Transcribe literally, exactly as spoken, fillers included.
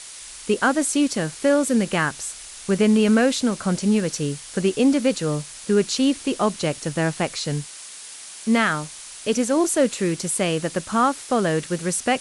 The other suitor fills in the gaps within the emotional continuity for the individual who achieved the object of their affection. Now, it is also true to say that the path followed with respect